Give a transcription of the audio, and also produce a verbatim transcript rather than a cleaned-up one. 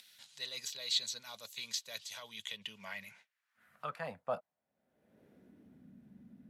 the legislations and other things that how you can do mining. Okay, but